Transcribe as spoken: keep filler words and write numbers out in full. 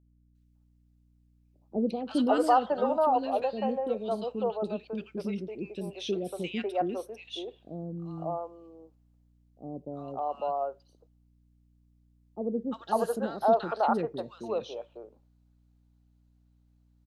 Also Barcelona, also Barcelona auf alle Fälle, da musst du aber natürlich berücksichtigen, ist schon sehr touristisch. Ähm, aber, aber, aber das ist aber das von der Architektur her schön.